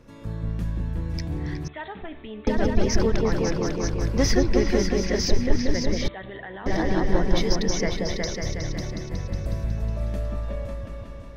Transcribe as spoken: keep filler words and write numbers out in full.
Start off by painting the base coat on your skin. This will give you a smooth finish that will allow the polishes to set.